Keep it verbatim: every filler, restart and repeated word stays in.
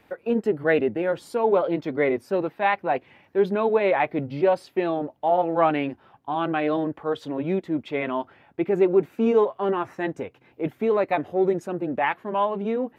They're integrated. They are so well integrated. So the fact, like, there's no way I could just film all running on my own personal YouTube channel, because it would feel unauthentic. It'd feel like I'm holding something back from all of you,